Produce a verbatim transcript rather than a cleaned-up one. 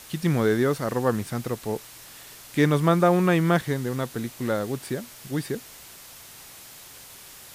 Quítimo de Dios, arroba misántropo, que nos manda una imagen de una película Wuxia, Wuxia